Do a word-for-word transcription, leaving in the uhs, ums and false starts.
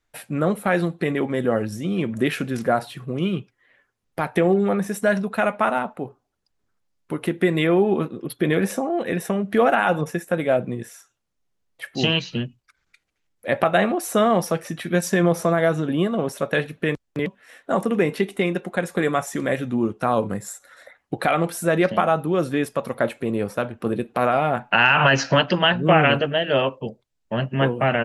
não faz um pneu melhorzinho, deixa o desgaste ruim, pra ter uma necessidade do cara parar, pô. Porque pneu, os pneus eles são, eles são piorados, não sei se tá ligado nisso. Tipo, Sim, sim. é pra dar emoção, só que se tivesse emoção na gasolina, ou estratégia de pneu. Não, tudo bem, tinha que ter ainda pro cara escolher macio, médio, duro e tal, mas o cara não precisaria Sim. parar duas vezes pra trocar de pneu, sabe? Poderia parar Ah, mas quanto mais uma. parada, melhor, pô. Quanto mais Pô, parada.